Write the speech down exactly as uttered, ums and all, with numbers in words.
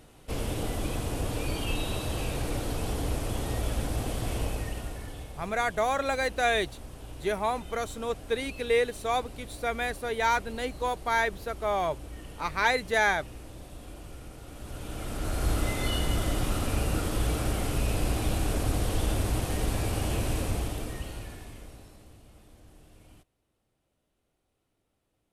हमरा डर लगैत अछि जे हम प्रश्नोत्तरीक लेल सब किछु समयसँ याद नहि कऽ पाबि सकब आ हारि जायब।